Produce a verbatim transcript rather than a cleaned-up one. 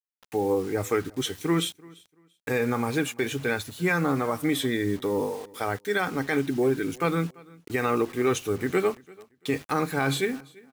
από διαφορετικούς εχθρούς, ε, να μαζέψει περισσότερα στοιχεία, να αναβαθμίσει το χαρακτήρα, να κάνει ό,τι μπορεί τέλος πάντων για να ολοκληρώσει το επίπεδο, και αν χάσει